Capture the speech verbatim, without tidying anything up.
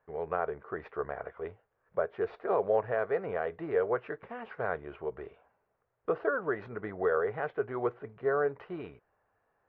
will not increase dramatically, but you still won't have any idea what your cash values will be. The third reason to be wary has to do with the guarantee.